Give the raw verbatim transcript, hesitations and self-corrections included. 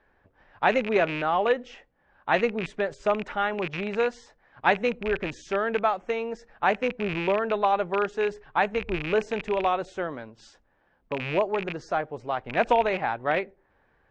I think we have knowledge. I think we've spent some time with Jesus. I think we're concerned about things. I think we've learned a lot of verses. I think we've listened to a lot of sermons. But what were the disciples lacking? That's all they had, right?